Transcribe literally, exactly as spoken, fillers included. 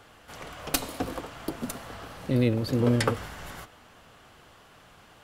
Ini musim bumi.